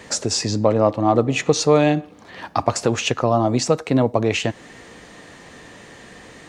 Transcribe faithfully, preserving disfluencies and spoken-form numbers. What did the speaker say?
Jste si zbalila to nádobičko svoje a pak jste už čekala na výsledky, nebo pak ještě